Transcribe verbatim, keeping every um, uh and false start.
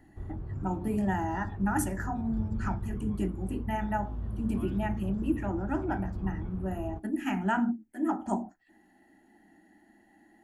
Đầu tiên là nó sẽ không học theo chương trình của Việt Nam đâu. Chương trình Việt Nam thì em biết rồi, nó rất là đặt nặng về tính hàn lâm, tính học thuật.